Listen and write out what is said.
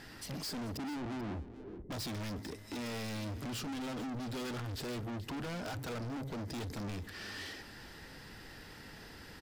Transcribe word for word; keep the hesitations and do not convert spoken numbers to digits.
Se lo tiene vivo, básicamente. Eh, incluso en el ámbito de la agencia de cultura, hasta las mismas cuantías también.